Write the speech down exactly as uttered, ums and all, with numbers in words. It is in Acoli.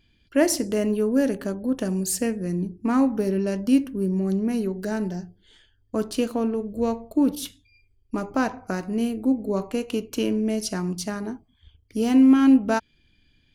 President Yoweri Kaguta Museveni ma obedo ladit wi mony me Uganda ociko lugwok kuc mapatpat ni gugwokke ki tim me camo cana pien man ba